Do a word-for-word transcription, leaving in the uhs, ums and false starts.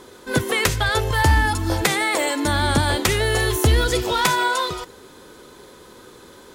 Ne fais pas peur, même à l'usure j'y crois.